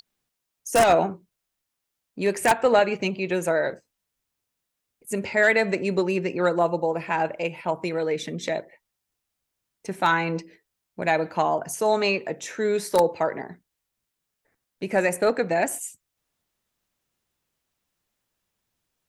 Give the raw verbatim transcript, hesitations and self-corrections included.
So you accept the love you think you deserve. It's imperative that you believe that you're lovable to have a healthy relationship, to find what I would call a soulmate, a true soul partner. Because I spoke of this